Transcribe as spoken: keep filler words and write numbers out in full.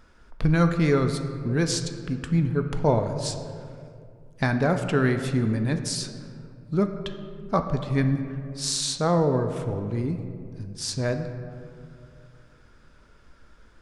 Pinocchio's wrist between her paws, and after a few minutes looked up at him sorrowfully and said,